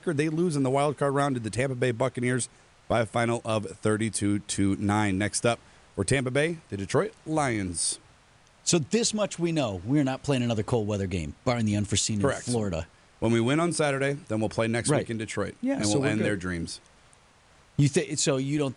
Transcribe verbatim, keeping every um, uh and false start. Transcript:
They lose in the wild card round to the Tampa Bay Buccaneers by a final of thirty-two to nine. Next up for Tampa Bay, the Detroit Lions. So this much we know. We're not playing another cold weather game, barring the unforeseen Correct. in Florida. When we win on Saturday, then we'll play next right. week in Detroit, yeah, and we'll so end good. their dreams. You th- So you don't